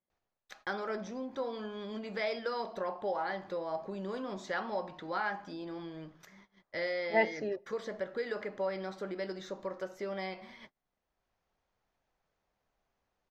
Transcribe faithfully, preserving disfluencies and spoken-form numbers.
hanno raggiunto un, un livello troppo alto a cui noi non siamo abituati. non- Eh eh, sì, forse è per quello che poi il nostro livello di sopportazione